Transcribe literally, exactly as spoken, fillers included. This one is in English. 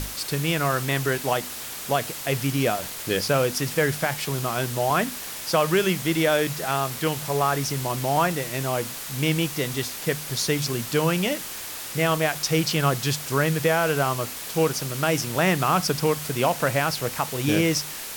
to me, and I remember it like like a video. Yeah. So it's it's very factual in my own mind. So I really videoed um, doing Pilates in my mind, and I mimicked and just kept procedurally doing it. Now I'm out teaching, I just dream about it. Um, I've taught at some amazing landmarks. I taught for the Opera House for a couple of years. Yeah.